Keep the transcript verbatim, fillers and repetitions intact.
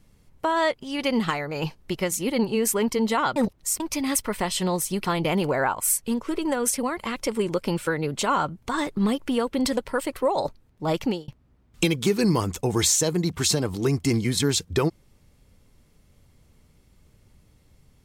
But you didn't hire me because you didn't use LinkedIn Jobs. LinkedIn has professionals you find anywhere else, including those who aren't actively looking for a new job, but might be open to the perfect role, like me. In a given month, over seventy percent of LinkedIn users don't